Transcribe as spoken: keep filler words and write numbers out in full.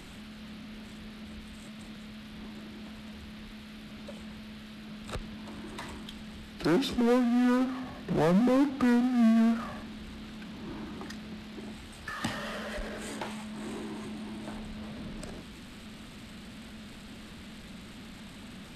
There's more here. One more bin here.